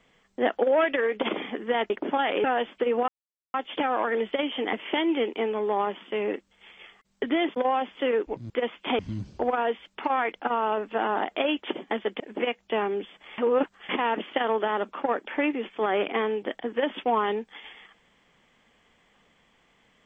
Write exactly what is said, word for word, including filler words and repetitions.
that ordered that take place because the Watchtower organization offended in the lawsuit. This lawsuit, this tape, was part of uh, eight as a victims who have settled out of court previously, and this one